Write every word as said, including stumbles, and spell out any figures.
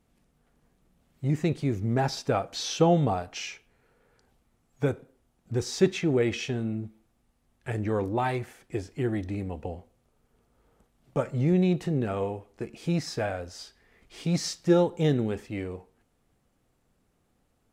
You think you've messed up so much that the situation and your life is irredeemable. But you need to know that He says He's still in with you.